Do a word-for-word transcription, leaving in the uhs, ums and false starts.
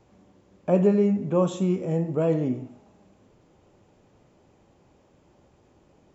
Adeline Dorsey and Brylee